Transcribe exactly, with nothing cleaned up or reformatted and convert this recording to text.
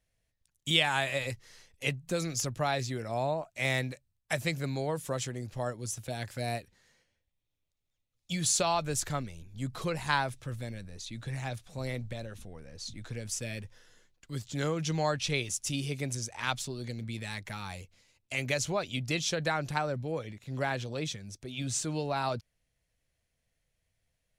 Yeah, it, it doesn't surprise you at all. And I think the more frustrating part was the fact that you saw this coming. You could have prevented this. You could have planned better for this. You could have said, with no Ja'Marr Chase, T. Higgins is absolutely going to be that guy. And guess what? You did shut down Tyler Boyd. Congratulations. But you still allowed